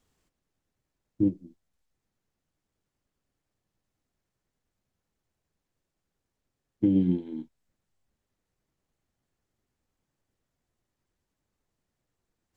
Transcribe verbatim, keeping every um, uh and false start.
Hı hı. Hmm.